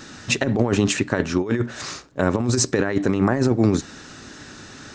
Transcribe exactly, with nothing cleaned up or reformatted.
É bom a gente ficar de olho. Uh, vamos esperar aí também mais alguns